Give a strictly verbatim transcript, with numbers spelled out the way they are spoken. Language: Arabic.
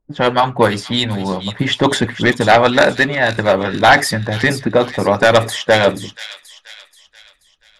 شباب معاهم كويسين ومفيش توكسيك في بيئة العمل، لا الدنيا هتبقى بالعكس، انت هتنتج اكتر وهتعرف تشتغل.